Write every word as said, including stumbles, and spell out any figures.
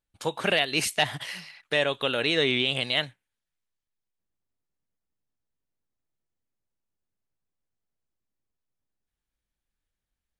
Un poco realista, pero colorido y bien genial.